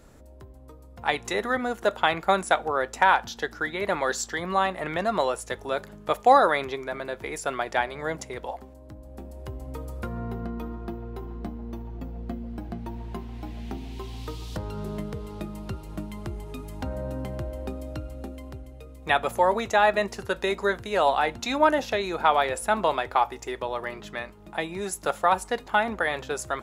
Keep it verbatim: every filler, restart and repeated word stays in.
I did remove the pine cones that were attached to create a more streamlined and minimalistic look before arranging them in a vase on my dining room table. Now before we dive into the big reveal, I do want to show you how I assemble my coffee table arrangement. I used the frosted pine branches from